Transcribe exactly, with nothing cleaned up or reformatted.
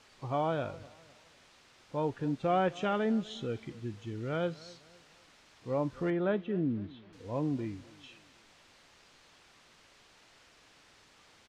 Ohio. Vulcan Tire Challenge, Circuit de Jerez, Grand Prix Legends, Long Beach.